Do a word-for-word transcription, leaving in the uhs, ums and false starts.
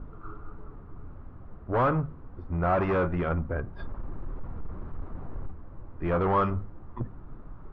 One is Nadia the Unbent. The other one